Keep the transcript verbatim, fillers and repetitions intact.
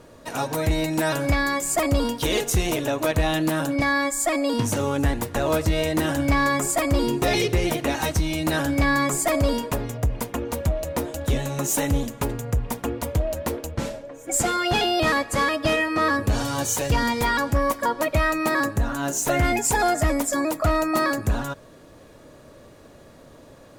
a gurina na sani, ke ce lagwadana na sani, zonan ta wajena na sani, daidai da ajina na sani, kin sani. Soyayya ta girma na sani, ya lagu ka bi dama na sani, faran so zan sun koma.